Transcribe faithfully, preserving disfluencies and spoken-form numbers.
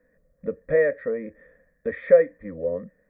the pear tree the shape you want,